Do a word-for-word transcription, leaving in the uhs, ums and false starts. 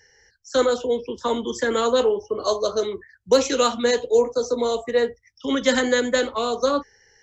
Sana sonsuz hamdü senalar olsun Allah'ım. Başı rahmet, ortası mağfiret, sonu cehennemden azat.